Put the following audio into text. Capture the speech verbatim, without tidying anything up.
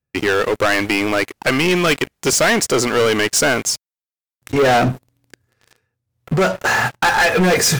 to hear O'Brien being like, I mean, like, the science doesn't really make sense. Yeah. But, I, I mean, like, so